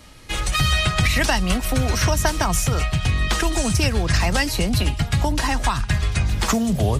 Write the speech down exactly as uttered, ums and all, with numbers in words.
石板民夫说三道四，中共介入台湾选举公开化。中国